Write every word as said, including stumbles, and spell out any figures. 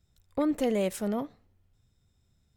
Un telefono?